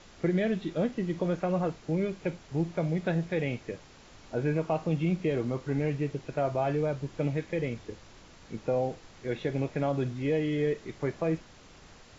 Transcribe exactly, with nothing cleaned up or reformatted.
Primeiro, de, antes de começar no rascunho, você busca muita referência. Às vezes eu passo um dia inteiro, meu primeiro dia de trabalho é buscando referência. Então, eu chego no final do dia e, e foi só isso